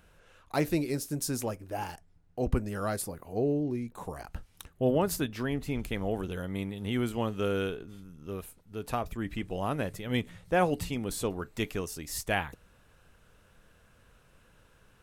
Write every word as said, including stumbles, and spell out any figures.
I think instances like that opened your eyes to like, holy crap. Well, once the Dream Team came over there, I mean, and he was one of the the the top three people on that team. I mean, that whole team was so ridiculously stacked.